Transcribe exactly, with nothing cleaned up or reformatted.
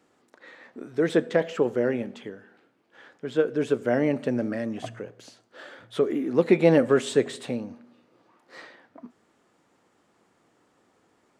There's a textual variant here. There's a, there's a variant in the manuscripts. So look again at verse sixteen.